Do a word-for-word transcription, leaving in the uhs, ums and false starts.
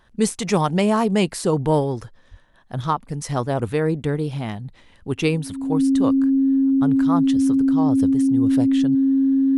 "Mister John, may I make so bold?" And Hopkins held out a very dirty hand, which James of course took, unconscious of the cause of this new affection.